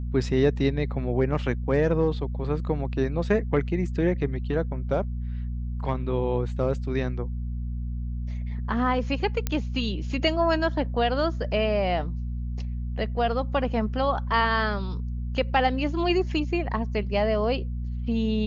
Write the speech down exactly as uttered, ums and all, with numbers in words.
pues si ella tiene como buenos recuerdos o cosas como que, no sé, cualquier historia que me quiera contar cuando estaba estudiando. Ay, fíjate que sí, sí tengo buenos recuerdos. eh, recuerdo, por ejemplo, am, que para mí es muy difícil hasta el día de hoy. Si